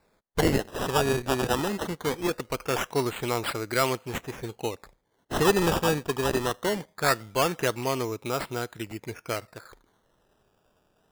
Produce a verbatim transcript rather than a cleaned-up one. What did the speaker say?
Привет, с вами Евгений Романченко, и это подкаст школы финансовой грамотности Финкод. Сегодня мы с вами поговорим о том, как банки обманывают нас на кредитных картах.